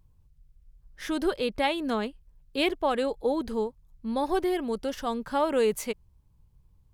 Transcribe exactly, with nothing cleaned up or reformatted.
শুধু এটাই নয়, এর পরেও ঔধ, মহোধের মতো সংখ্যাও রয়েছে।